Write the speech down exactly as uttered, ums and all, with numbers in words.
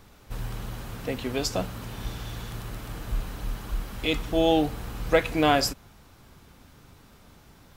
Thank you, Vista. It will recognize